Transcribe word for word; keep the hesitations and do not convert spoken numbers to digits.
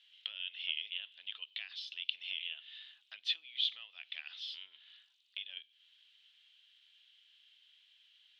burn here, yeah. and you've got gas leaking here. Yeah. Until you smell that gas, mm. you know,